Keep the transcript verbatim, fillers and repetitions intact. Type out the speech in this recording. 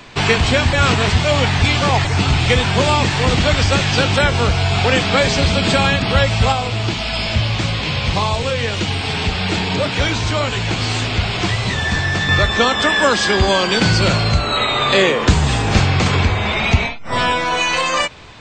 Can chip out a smooth Eno. Can it pull off one of the biggest upsets ever when it faces the giant Greg Cloud? Holly, and look who's joining us. The controversial one inside. Edge.